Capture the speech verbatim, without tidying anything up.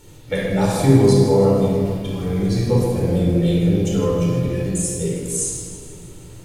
McDuffie was born into to the musical family in Macon, Georgia, United States.